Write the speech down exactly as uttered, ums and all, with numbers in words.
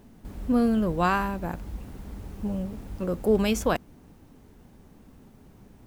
มึงหรือว่าแบบมึงหรือกูไม่สวย